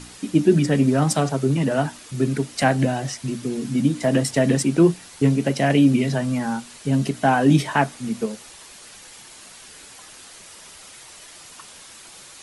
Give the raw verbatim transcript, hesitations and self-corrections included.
itu bisa dibilang salah satunya adalah bentuk cadas gitu. Jadi cadas-cadas itu yang kita cari biasanya, yang kita lihat gitu.